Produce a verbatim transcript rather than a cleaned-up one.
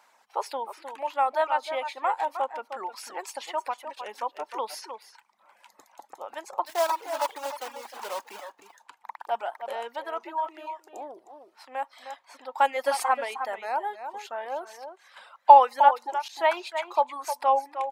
Po prostu można odebrać je jak się ma M V P plus, więc też się opłaci mieć M V P plus. No, więc otwieram i zobaczymy, co mi wydropi. Dobra, e, wydropiło mi... Uuu, w sumie są dokładnie te same itemy, ale kusza jest. O, i w dodatku sześć cobblestone